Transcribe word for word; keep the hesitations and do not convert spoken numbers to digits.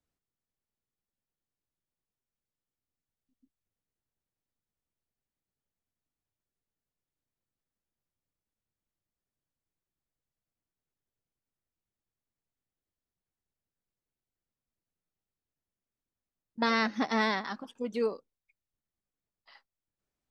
Nah, aku setuju.